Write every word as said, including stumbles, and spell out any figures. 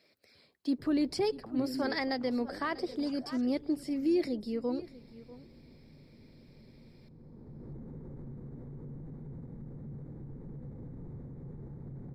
Die Politik muss von einer demokratisch legitimierten Zivilregierung